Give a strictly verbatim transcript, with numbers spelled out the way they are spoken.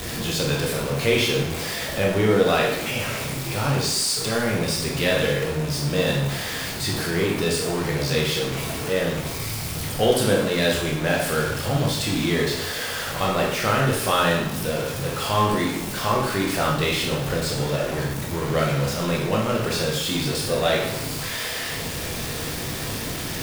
just in a different location. And we were like, man, God is stirring this together in these men to create this organization. And ultimately, as we met for almost two years, on like trying to find the, the concrete concrete foundational principle that we're, we're running with. I'm like, one hundred percent is Jesus, but like,